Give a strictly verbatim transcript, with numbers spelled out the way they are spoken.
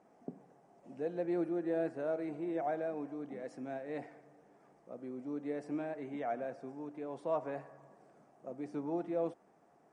دل بوجود آثاره على وجود أسمائه، وبوجود أسمائه على ثبوت أوصافه، وبثبوت أوصافه